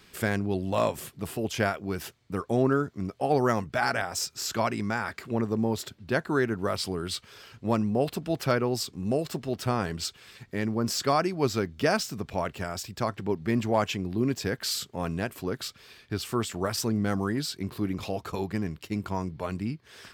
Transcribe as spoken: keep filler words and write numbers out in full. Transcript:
fan will love the full chat with their owner and all-around badass Scotty Mack, one of the most decorated wrestlers, won multiple titles multiple times. And when Scotty was a guest of the podcast, he talked about binge-watching Lunatics on Netflix, his first wrestling memories, including Hulk Hogan and King Kong Bundy,